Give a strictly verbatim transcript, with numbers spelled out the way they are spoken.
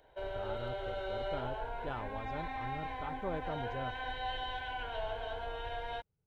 दारां कडकडटात त्या आवाजान आंगार कांटो येता म्हज्या.